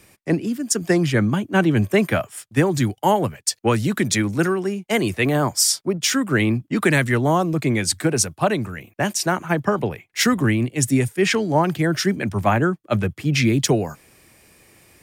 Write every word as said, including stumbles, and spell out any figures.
and even some things you might not even think of. They'll do all of it, while you can do literally anything else. With TruGreen, you can have your lawn looking as good as a putting green. That's not hyperbole. TruGreen is the official lawn care treatment provider of the P G A Tour.